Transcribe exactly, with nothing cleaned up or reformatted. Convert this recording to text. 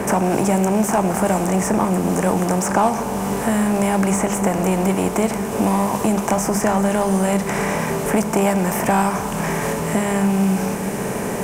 Gjennom samme forandring som andre ungdom skal, med å bli selvstendige individer, må innta sosiale roller, flytte hjemmefra,